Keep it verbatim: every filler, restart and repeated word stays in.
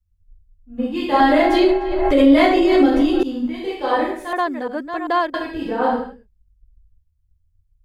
मिगी डर ऐ जे तेलै दियें मतियें कीमतें दे कारण साढ़ा नगद भंडार घटी जाह्ग।